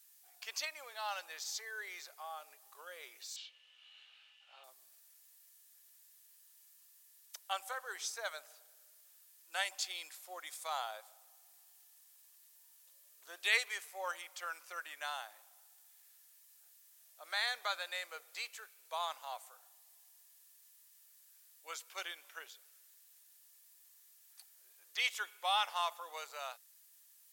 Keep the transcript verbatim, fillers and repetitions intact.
Continuing on in this series on grace, um, on February seventh, nineteen forty-five, the day before he turned thirty-nine, a man by the name of Dietrich Bonhoeffer was put in prison. Dietrich Bonhoeffer was a